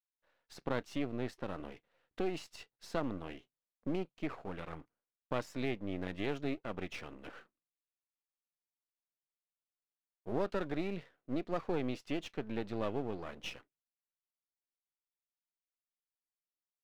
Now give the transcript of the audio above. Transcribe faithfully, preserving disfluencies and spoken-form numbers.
С противной стороной, то есть со мной, Микки Холлером, последней надеждой обреченных. Уотер-гриль — неплохое местечко для делового ланча.